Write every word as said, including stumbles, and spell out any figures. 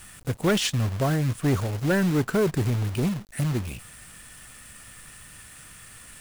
The question of buying freehold land recurred to him again and again.